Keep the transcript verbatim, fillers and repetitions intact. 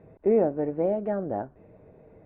övervägande